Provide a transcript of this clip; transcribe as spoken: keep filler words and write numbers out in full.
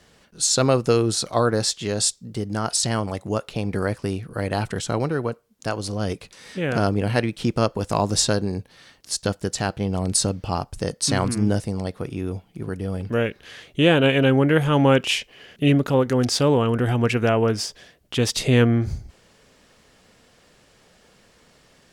some of those artists just did not sound like what came directly right after. So I wonder what that was like. Yeah. Um, you know, how do you keep up with all of a sudden stuff that's happening on Sub Pop that sounds mm-hmm. nothing like what you, you were doing? Right. Yeah. And I, and I wonder how much, Ian McCulloch going solo, I wonder how much of that was just him